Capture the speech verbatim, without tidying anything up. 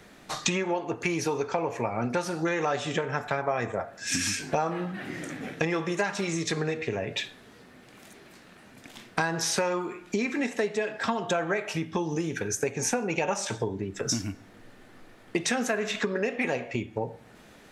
do you want the peas or the cauliflower, and doesn't realise you don't have to have either. Mm-hmm. um, and you'll be that easy to manipulate. And so even if they don't, can't directly pull levers, they can certainly get us to pull levers. Mm-hmm. It turns out if you can manipulate people,